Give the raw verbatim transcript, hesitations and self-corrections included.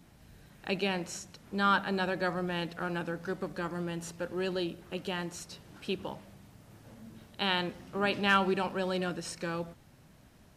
against not another government or another group of governments, but really against people. And right now we don't really know the scope.